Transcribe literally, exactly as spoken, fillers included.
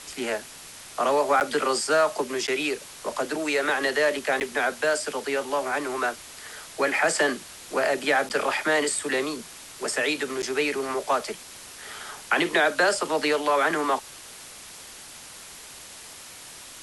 بها. رواه عبد الرزاق بن جرير، وقد روي معنى ذلك عن ابن عباس رضي الله عنهما والحسن وأبي عبد الرحمن السلمي وسعيد بن جبير المقاتل. عن ابن عباس رضي الله عنهما